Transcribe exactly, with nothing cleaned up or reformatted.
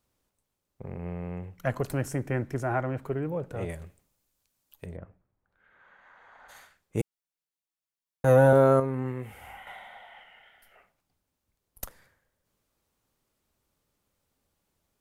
Mm. Ekkor te még szintén tizenhárom év körül voltál? Igen. Igen. Um,